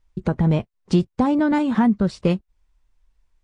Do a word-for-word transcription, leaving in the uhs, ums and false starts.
たため、実体のない藩として、